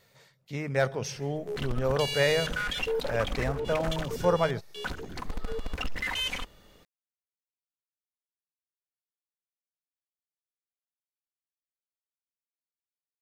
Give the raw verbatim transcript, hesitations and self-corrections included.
que Mercosul e União Europeia é, tentam formalizar.